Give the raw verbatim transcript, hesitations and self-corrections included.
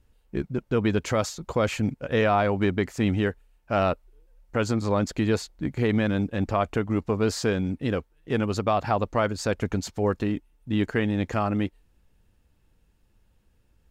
it, there'll be the trust question. A I will be a big theme here. Uh, President Zelensky just came in and, and talked to a group of us, and you know, and it was about how the private sector can support the, the Ukrainian economy.